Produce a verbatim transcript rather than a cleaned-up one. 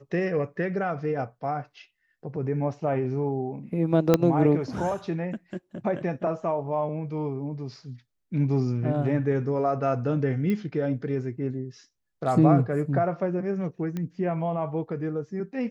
até, eu até gravei a parte para poder mostrar isso. O, E mandou o no Michael grupo. Scott, né? Vai tentar salvar um, do, um dos, um dos Ah, vendedores lá da Dunder Mifflin, que é a empresa que eles trabalham, sim, cara. E o sim. cara faz a mesma coisa, enfia a mão na boca dele assim, eu tenho